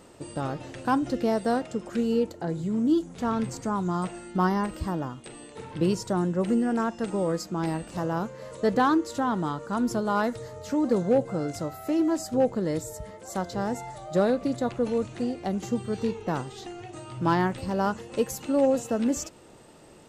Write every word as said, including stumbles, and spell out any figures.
come together to create a unique dance drama, Mayar Khela. Based on Rabindranath Tagore's Mayar Khela, the dance drama comes alive through the vocals of famous vocalists such as Jayati Chakraborty and Supratik Das. Mayar Khela explores the mystery